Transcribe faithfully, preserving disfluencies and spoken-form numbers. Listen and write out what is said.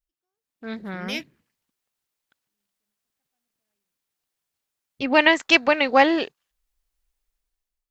Ujú. Ne. Y bueno, es que, bueno, igual